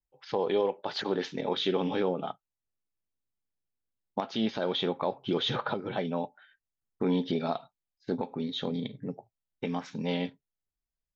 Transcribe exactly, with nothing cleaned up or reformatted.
そう、ヨーロッパ調ですね。お城のような。まあ、小さいお城か大きいお城かぐらいの雰囲気がすごく印象に残ってますね。